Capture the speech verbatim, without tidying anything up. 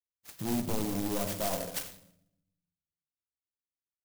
three billion U S dollars.